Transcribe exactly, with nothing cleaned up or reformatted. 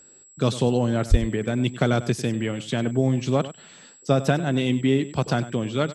Gasol oynarsa N B A'den, Nick Calates N B A oyuncusu. Yani bu oyuncular zaten hani N B A patentli oyuncular.